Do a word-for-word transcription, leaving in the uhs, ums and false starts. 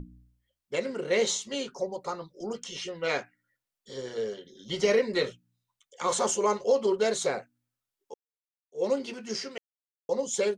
Benim resmi komutanım, ulu kişim ve e, liderimdir. Asas olan odur derse onun gibi düşünmeyin. Onun sevdiği